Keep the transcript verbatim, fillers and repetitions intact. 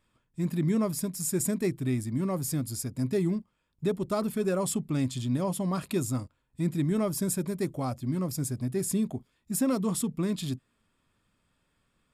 Entre mil novecentos e sessenta e três e mil novecentos e setenta e um, deputado federal suplente de Nelson Marquesan entre mil novecentos e setenta e quatro e mil novecentos e setenta e cinco e senador suplente de